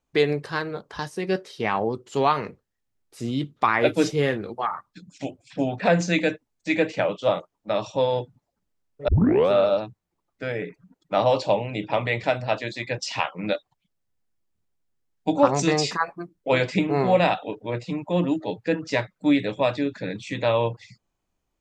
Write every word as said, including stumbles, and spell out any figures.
边看呢，它是一个条状，几百呃，不，千哇，俯俯瞰是一个这个条状，然后是呃，对，然后从你旁边看它就是一个长的。不过之前旁边看，我有听过嗯，啦，我我听过，如果更加贵的话，就可能去到